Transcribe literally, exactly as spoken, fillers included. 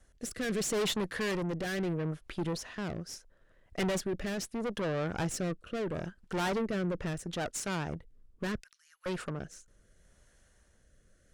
This conversation occurred in the dining room of Peter's house, and as we passed through the door, I saw Clodagh gliding down the passage outside, rapidly away from us.